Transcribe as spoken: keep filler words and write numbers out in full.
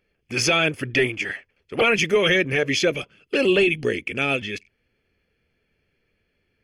designed for danger. So why don't you go ahead and have yourself a little lady break, and I'll just